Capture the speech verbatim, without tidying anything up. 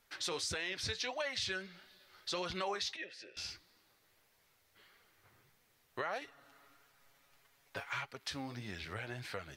So same situation, so it's no excuses. Right? The opportunity is right in front of